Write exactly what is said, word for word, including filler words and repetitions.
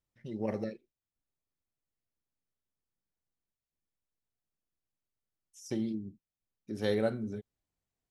y guardar. Sí, que se ve grande.